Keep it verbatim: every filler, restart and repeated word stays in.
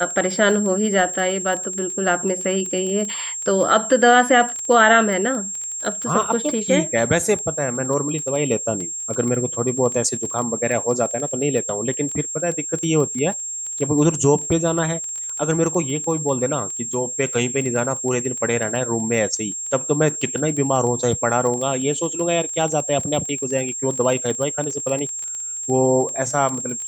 अ, परेशान हो ही जाता है, ये बात तो बिल्कुल आपने सही कही है। तो अब तो दवा से आपको आराम है ना? अब तो हाँ, सब अब कुछ तो ठीक है? ठीक है। वैसे पता है मैं नॉर्मली दवाई लेता नहीं, अगर मेरे को थोड़ी बहुत ऐसे जुकाम वगैरह हो जाता है ना तो नहीं लेता हूँ, लेकिन फिर पता है दिक्कत ये होती है कि अब उधर जॉब पे जाना है। अगर मेरे को ये कोई बोल देना कि जॉब पे कहीं पे नहीं जाना, पूरे दिन पड़े रहना है रूम में ऐसे ही, तब तो मैं कितना ही बीमार हो चाहे पड़ा रहूंगा, ये सोच लूंगा यार क्या जाता है, अपने आप ठीक हो जाएंगे, क्यों दवाई खाए, दवाई खाने से पता नहीं वो ऐसा मतलब